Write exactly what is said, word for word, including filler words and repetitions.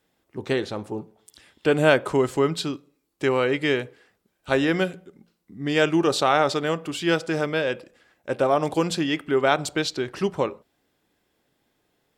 lokalsamfund. Den her K F U M-tid, det var ikke herhjemme mere lut og sejre, og så nævnte du siger også det her med, at, at der var nogle grunde til, at I ikke blev verdens bedste klubhold.